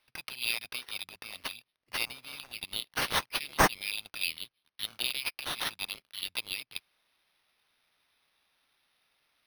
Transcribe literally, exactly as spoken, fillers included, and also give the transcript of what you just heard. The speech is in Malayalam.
ആയിരത്തി തൊള്ളായിരത്തി അറുപത്തിയഞ്ചിൽ ജനീവയിൽ നടന്ന ശിശുക്ഷേമ സമ്മേളനത്തിലാണ് അന്താരാഷ്ട്ര ശിശുദിനം ആദ്യമായി